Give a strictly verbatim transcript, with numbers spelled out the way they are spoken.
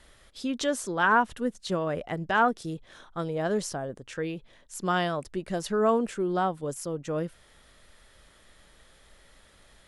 He just laughed with joy, and Balki, on the other side of the tree, smiled because her own true love was so joyful.